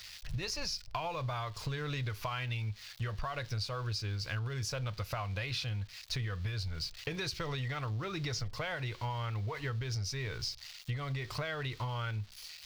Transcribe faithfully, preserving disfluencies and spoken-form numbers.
This is all about clearly defining your product and services and really setting up the foundation to your business. In this pillar, you're going to really get some clarity on what your business is. You're going to get clarity on